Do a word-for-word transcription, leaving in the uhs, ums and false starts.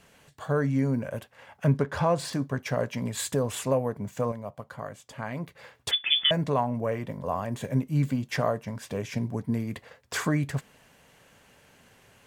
per unit. And because supercharging is still slower than filling up a car's tank, to prevent long waiting lines, an E V charging station would need three to